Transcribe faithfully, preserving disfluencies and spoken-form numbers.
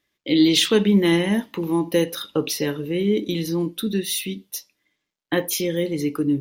Les choix binaires pouvant être observés, ils ont tout de suite attiré les économistes.